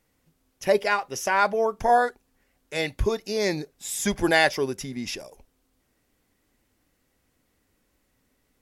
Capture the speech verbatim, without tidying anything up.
take out the cyborg part and put in Supernatural, the T V show.